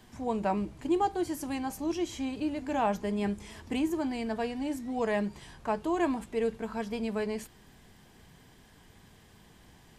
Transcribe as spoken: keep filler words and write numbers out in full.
фондом. К ним относятся военнослужащие или граждане, призванные на военные сборы, которым в период прохождения военной